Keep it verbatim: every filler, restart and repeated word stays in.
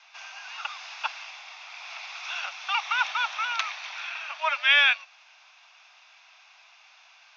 What a man!